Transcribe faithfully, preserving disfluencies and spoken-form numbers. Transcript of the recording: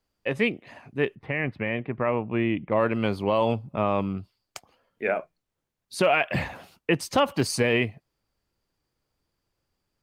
I think that Terrence Mann could probably guard him as well. Um, yeah. So I, it's tough to say.